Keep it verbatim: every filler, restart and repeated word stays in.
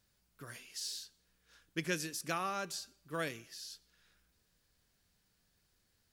grace. Because it's God's grace